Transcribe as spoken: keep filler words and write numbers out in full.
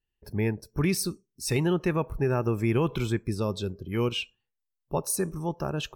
Por isso, se ainda não teve a oportunidade de ouvir outros episódios anteriores, pode sempre voltar a escutar.